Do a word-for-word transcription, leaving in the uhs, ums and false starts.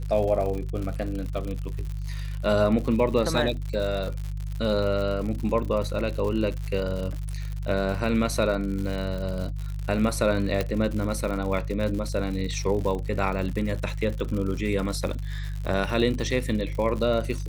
يتطور أو يكون مكان الإنترنت وكده. آه ممكن برضو تمام. أسألك آه آه ممكن برضو أسألك أقول لك آه آه هل مثلا آه هل مثلا اعتمادنا مثلا او اعتماد مثلا الشعوب او كده على البنية التحتية التكنولوجية مثلا، آه هل انت شايف ان الحوار ده فيه